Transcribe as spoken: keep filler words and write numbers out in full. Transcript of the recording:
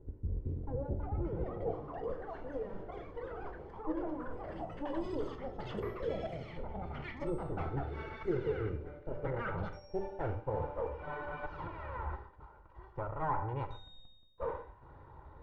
จะรอดไหมเนี่ย